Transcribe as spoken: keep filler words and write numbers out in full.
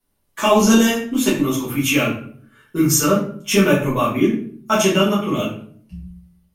Cauzele nu se cunosc oficial, însă, cel mai probabil, a cedat natural.